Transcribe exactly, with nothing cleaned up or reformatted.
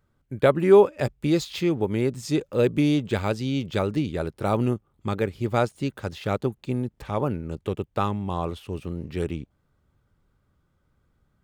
W F P یَس چھِ وۄمید زِ ٲبی جہاز یِیہِ جلدٕیہ یَلہٕ ترٛاونہٕ، مگر حِفاظتی خدشاتَو کِنہِ تھاوَن نہٕ توٚتتھ تام مال سوزُن جٲری۔